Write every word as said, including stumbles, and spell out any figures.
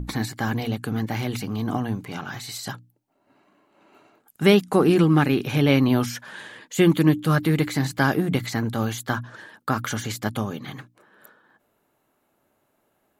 tuhatyhdeksänsataaneljäkymmentä Helsingin olympialaisissa. Veikko Ilmari Helenius, syntynyt tuhatyhdeksänsataayhdeksäntoista, kaksosista toinen.